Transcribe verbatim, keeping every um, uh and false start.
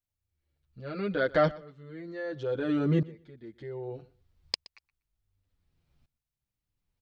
Nyɔnu ɖeka ƒe viwoe nye dzɔɖeyomi ɖekeɖekewo.